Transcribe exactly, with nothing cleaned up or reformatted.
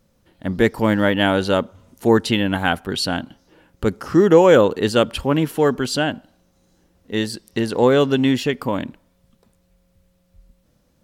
And Bitcoin right now is up fourteen point five percent. But crude oil is up twenty-four percent. Is is oil the new shitcoin?